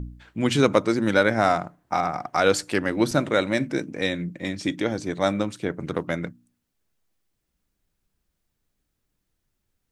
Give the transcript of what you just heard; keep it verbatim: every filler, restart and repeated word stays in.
muchos zapatos similares a, a, a los que me gustan realmente en, en sitios así randoms que de pronto los venden.